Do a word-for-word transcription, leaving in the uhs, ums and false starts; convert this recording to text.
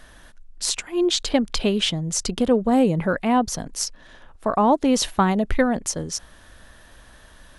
Strange temptations to get away in her absence, for all these fine appearances.